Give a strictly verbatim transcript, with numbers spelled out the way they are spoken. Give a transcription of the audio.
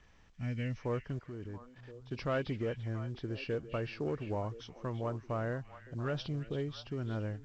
I therefore concluded to try to get him to the ship by short walks from one fire and resting place to another.